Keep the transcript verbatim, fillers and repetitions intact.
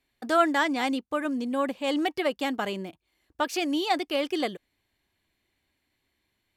അതോണ്ടാ ഞാൻ ഇപ്പോഴും നിന്നോട് ഹെൽമെറ്റ് വെക്കാൻ പറയുന്നേ, പക്ഷേ നീ അത് കേൾക്കില്ലല്ലോ.